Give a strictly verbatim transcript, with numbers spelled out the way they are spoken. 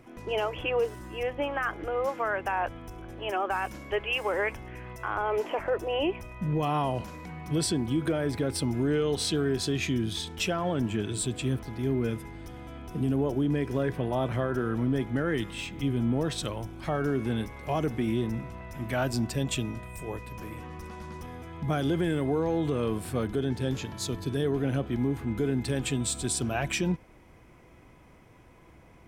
you know, he was using that move or that, you know, that the D word um, to hurt me. Wow. Listen, you guys got some real serious issues, challenges that you have to deal with. And you know what? We make life a lot harder, and we make marriage even more so, harder than it ought to be and, and God's intention for it to be, by living in a world of uh, good intentions. So today we're going to help you move from good intentions to some action.